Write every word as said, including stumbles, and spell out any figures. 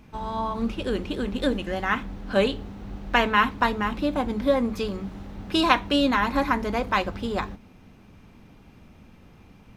มองที่อื่นที่อื่นที่อื่นอีกเลยนะเฮ้ยไปมะไปมะพี่ไปเป็นเพื่อนจริงพี่แฮปปี้นะถ้าทันจะได้ไปกับพี่อะ